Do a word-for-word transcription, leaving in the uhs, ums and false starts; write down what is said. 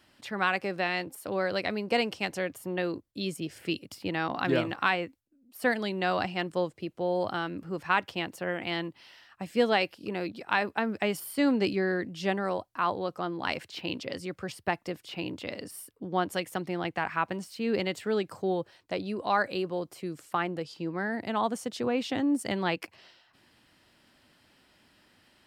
traumatic events or like, I mean, getting cancer, it's no easy feat, you know? I yeah. mean, I certainly know a handful of people um, who've had cancer, and I feel like, you know, I, I assume that your general outlook on life changes, your perspective changes once like something like that happens to you. And it's really cool that you are able to find the humor in all the situations and like,